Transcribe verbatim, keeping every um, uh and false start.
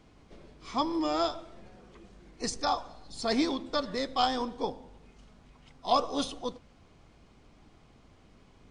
हम इसका सही उत्तर दे पाए उनको और उस उत्तर